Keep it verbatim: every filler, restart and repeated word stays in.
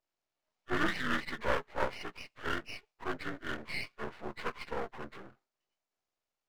It is used to dye plastics, paints, printing inks, and for textile printing.